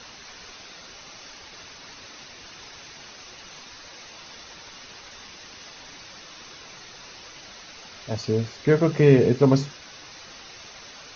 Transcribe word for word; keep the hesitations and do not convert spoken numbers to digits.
Así es. Yo creo que es lo más